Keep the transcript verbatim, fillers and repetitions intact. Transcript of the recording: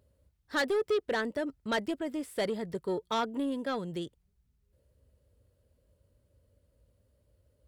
హదోతీ ప్రాంతం మధ్యప్రదేశ్ సరిహద్దుకు ఆగ్నేయంగా ఉంది.